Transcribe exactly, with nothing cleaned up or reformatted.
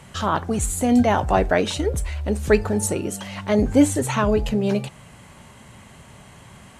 heart. We send out vibrations and frequencies, and this is how we communicate.